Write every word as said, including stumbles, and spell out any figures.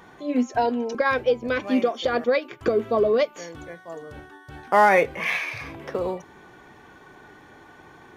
Hughes, um, Graham, it's Matthew dot Shadrake. Go follow it. Go, go follow it. Alright. Cool.